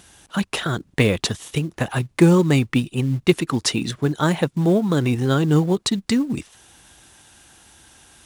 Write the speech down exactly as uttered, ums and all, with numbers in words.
I can't bear to think that a girl may be in difficulties when I have more money than I know what to do with.